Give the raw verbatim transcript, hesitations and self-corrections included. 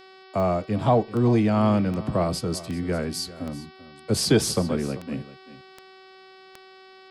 uh, and how early on in the process do you guys um, assist somebody like me?